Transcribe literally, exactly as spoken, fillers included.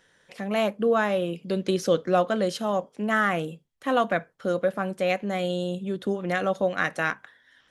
ครั้งแรกด้วยดนตรีสดเราก็เลยชอบง่าย ถ้าเราแบบเผลอไปฟังแจ๊สในยูทูบแบบเนี้ย เราคงอาจจะ